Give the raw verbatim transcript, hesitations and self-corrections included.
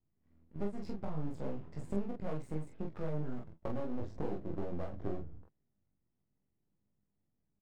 visited Barnsley to see the places he'd grown up. And then this thought we're going back to